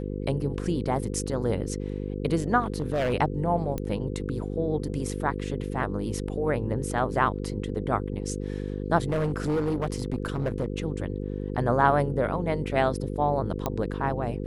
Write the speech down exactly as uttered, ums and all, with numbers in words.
and complete as it still is, it is not a very abnormal thing to behold these fractured families pouring themselves out into the darkness, not knowing clearly what has become of their children, and allowing their own entrails to fall on the public highway.